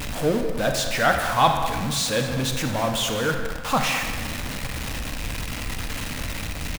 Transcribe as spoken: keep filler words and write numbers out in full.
"Oh, that's Jack Hopkins," said Mister Bob Sawyer. "Hush!"